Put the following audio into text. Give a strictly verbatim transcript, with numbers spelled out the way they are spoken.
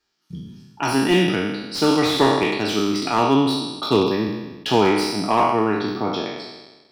As an imprint, Silver Sprocket has released albums, clothing, toys and art-related projects.